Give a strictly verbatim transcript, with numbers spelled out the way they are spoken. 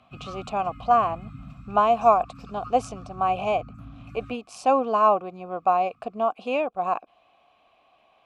which is eternal plan, my heart could not listen to my head. It beat so loud when you were by, it could not hear, perhaps.